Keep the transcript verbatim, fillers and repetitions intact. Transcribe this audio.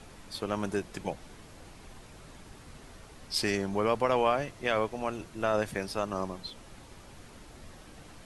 Solamente tipo, si vuelvo a Paraguay y hago como el- la defensa nada más.